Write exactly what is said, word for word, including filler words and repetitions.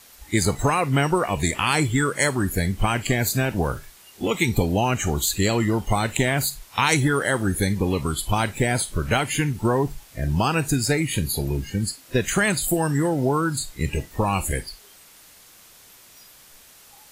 is a proud member of the I Hear Everything Podcast Network. Looking to launch or scale your podcast? I Hear Everything delivers podcast production, growth, and monetization solutions that transform your words into profit.